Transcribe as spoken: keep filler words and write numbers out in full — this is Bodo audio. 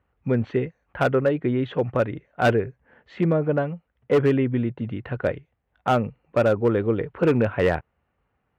मोनसे थाद'नाय गैयै समफारि आरो सिमा गोनां एभेलेबिलिटिनि थाखाय आं बारा गले गले फोरोंनो हाया।